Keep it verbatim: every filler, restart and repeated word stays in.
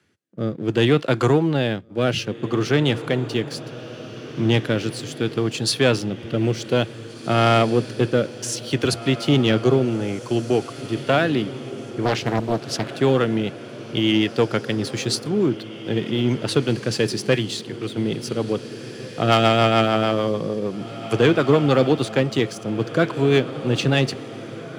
э, выдает огромное ваше погружение в контекст. Мне кажется, что это очень связано, потому что, а, вот это с хитросплетение, огромный клубок деталей и ваша работа с актерами, и то, как они существуют, э, и особенно это касается исторических, разумеется, работ, а, выдает огромную работу с контекстом. Вот как вы начинаете